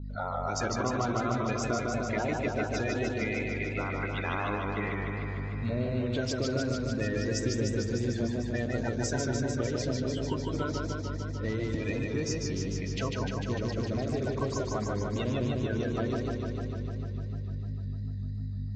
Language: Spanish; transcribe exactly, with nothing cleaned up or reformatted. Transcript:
a hacer bromas de estas que hay que hacer, que la criminal, que muchas cosas de este estilo. A pesar de ser países son culturas diferentes y chocan, pero más de la cosa cuando vienen y el país